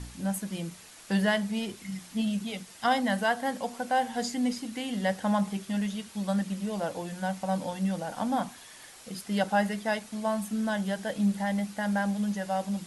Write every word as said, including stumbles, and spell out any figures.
nasıl diyeyim, özel bir e, bilgi. Aynen, zaten o kadar haşır neşir değiller. Tamam, teknolojiyi kullanabiliyorlar, oyunlar falan oynuyorlar ama işte yapay zekayı kullansınlar ya da internetten ben bunun cevabını